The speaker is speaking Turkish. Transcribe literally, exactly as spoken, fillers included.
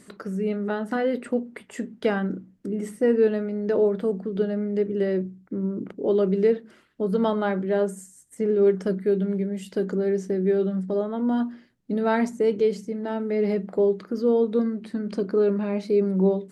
kızıyım ben. Sadece çok küçükken, lise döneminde, ortaokul döneminde bile m, olabilir. O zamanlar biraz silver takıyordum, gümüş takıları seviyordum falan ama üniversiteye geçtiğimden beri hep gold kız oldum. Tüm takılarım, her şeyim gold.